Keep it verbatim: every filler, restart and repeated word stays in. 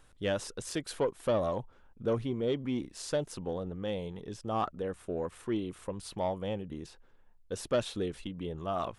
Yes, a six-foot fellow, though he may be sensible in the main, is not therefore free from small vanities, especially if he be in love.